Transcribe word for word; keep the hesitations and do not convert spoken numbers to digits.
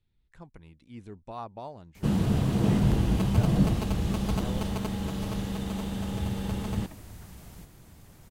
accompanied either Bob Bollinger.